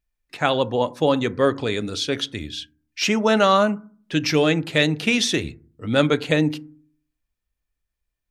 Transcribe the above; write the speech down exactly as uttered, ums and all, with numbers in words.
California, Berkeley in the sixties. She went on to join Ken Kesey. Remember Ken